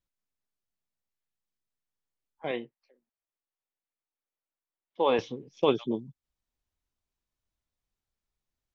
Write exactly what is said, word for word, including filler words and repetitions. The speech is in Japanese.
はい。そうです。そうですね。